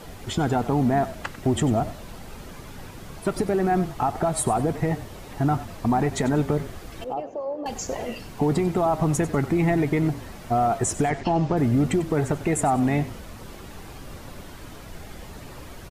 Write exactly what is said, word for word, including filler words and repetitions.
पूछना चाहता हूँ, मैं पूछूंगा। सबसे पहले मैम आपका स्वागत है है ना हमारे चैनल पर। Thank you so much sir. Coaching तो आप हमसे पढ़ती हैं, लेकिन आ, इस प्लेटफॉर्म पर यूट्यूब पर सबके सामने